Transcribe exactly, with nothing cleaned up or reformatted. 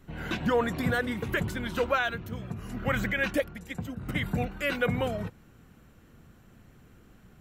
The only thing I need fixing is your attitude. What is it gonna take to get you people in the mood?